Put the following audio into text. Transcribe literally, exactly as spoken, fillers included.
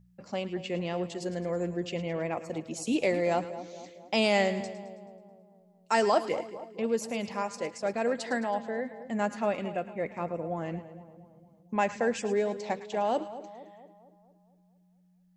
McLean, Virginia, which is in the Northern Virginia, right outside of D C area. And I loved it. It was fantastic. So I got a return offer, and that's how I ended up here at Capital One. My first real tech job